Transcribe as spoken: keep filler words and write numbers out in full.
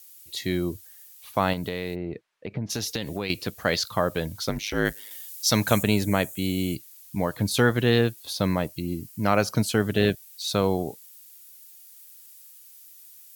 to find a, a consistent way to price carbon? Because I'm sure some companies might be more conservative, some might be not as conservative. So